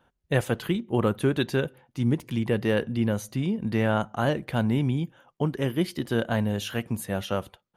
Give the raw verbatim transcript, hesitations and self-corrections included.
Er vertrieb oder tötete die Mitglieder der Dynastie der al-Kanemi und errichtete eine Schreckensherrschaft.